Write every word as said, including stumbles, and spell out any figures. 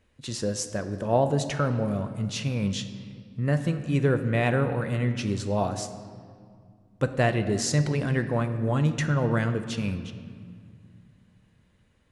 teaches us that with all this turmoil and change, nothing either of matter or energy is lost, but that it is simply undergoing one eternal round of change.